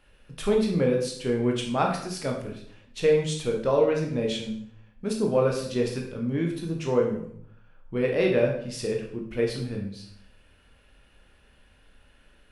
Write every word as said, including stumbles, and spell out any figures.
The twenty minutes during which Mike's discomfort changed to a dull resignation, Mister Waller suggested a move to the drawing room, where Ada, he said, would play some hymns.